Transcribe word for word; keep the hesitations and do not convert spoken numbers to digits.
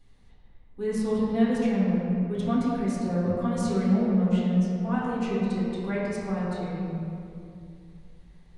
With a sort of nervous trembling, which Monte Cristo, a connoisseur in all emotions, widely attributed to great disquietude,